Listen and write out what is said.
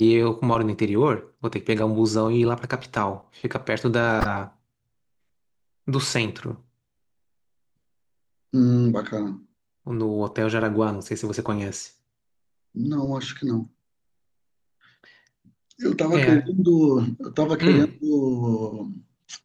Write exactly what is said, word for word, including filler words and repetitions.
E eu, que moro no interior, vou ter que pegar um busão e ir lá pra capital. Fica perto da, do centro, Hum, bacana. no Hotel Jaraguá, não sei se você conhece. Não, acho que não. Eu tava É. querendo, eu tava Hum, querendo